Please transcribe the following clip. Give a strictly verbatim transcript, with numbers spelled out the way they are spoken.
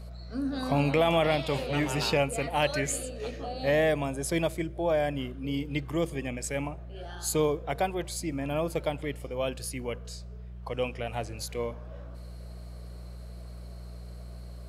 Mm-hmm. Conglomerate of musicians and artists. Eh, manze, so ina feel poa yani ni ni growth venye amesema. Yeah. So I can't wait to see, man, and I also can't wait for the world to see what Kodong Clan has in store.